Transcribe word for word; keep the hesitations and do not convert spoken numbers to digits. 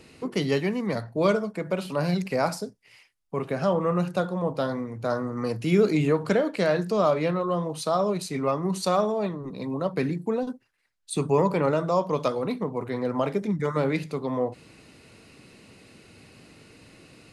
porque ya yo ni me acuerdo qué personaje es el que hace, porque ajá, uno no está como tan, tan metido y yo creo que a él todavía no lo han usado y si lo han usado en, en una película, supongo que no le han dado protagonismo, porque en el marketing yo no he visto como